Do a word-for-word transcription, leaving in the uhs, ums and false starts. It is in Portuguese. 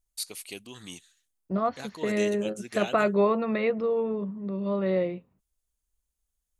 Acho que eu fiquei a dormir. Eu Nossa, acordei de você se madrugada. apagou no meio do do rolê aí.